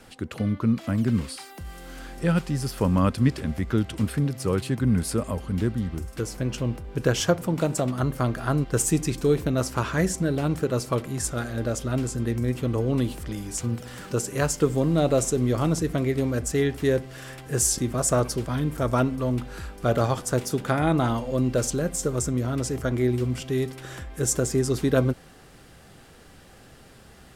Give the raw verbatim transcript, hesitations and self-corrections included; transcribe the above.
Getrunken, ein Genuss. Er hat dieses Format mitentwickelt und findet solche Genüsse auch in der Bibel. Das fängt schon mit der Schöpfung ganz am Anfang an. Das zieht sich durch, wenn das verheißene Land für das Volk Israel, das Land ist, in dem Milch und Honig fließen. Das erste Wunder, das im Johannesevangelium erzählt wird, ist die Wasser-zu-Wein-Verwandlung bei der Hochzeit zu Kana. Und das letzte, was im Johannesevangelium steht, ist, dass Jesus wieder mit